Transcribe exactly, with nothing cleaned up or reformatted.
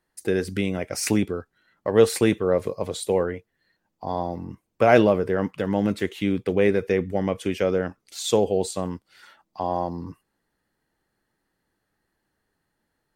as being like a sleeper, a real sleeper of of a story. Um, but I love it. Their their moments are cute. The way that they warm up to each other, so wholesome. Um,